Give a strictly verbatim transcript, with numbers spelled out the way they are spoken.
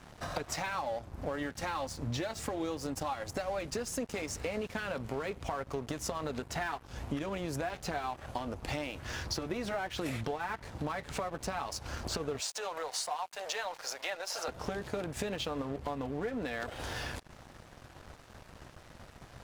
a towel or your towels just for wheels and tires. That way, just in case any kind of brake particle gets onto the towel, you don't want to use that towel on the paint. So these are actually black microfiber towels. So they're still real soft and gentle, because again, this is a clear coated finish on the on the rim there.